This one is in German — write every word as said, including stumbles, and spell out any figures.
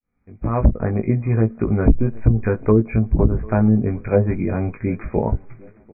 dem Papst eine indirekte Unterstützung der deutschen Protestanten im Dreißigjährigen Krieg vor.